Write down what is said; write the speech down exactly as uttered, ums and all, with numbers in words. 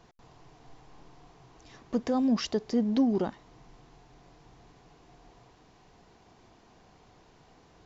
Потому что ты дура.